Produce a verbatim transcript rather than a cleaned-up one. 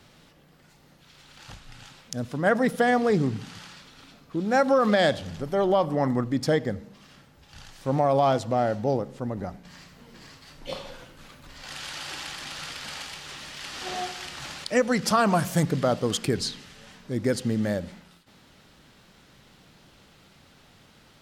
And from every family who, who never imagined that their loved one would be taken from our lives by a bullet from a gun. Every time I think about those kids, it gets me mad.